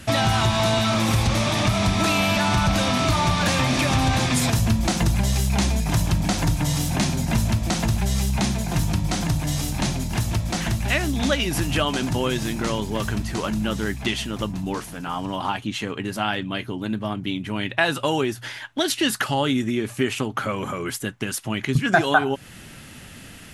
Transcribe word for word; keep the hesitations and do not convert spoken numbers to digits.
Ladies and gentlemen, boys and girls, welcome to another edition of the More Phenomenal Hockey Show. It is I, Michael Lindenbaum, being joined, as always, let's just call you the official co-host at this point, because you're the only one